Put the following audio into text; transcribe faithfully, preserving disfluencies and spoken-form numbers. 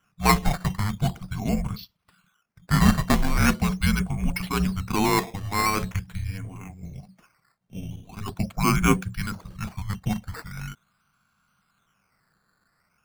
más tarjeta de deportes de hombres. Pero esa personalidad pues viene con muchos años de trabajo en marketing o, o, o en la popularidad que tienen estos deportes eh,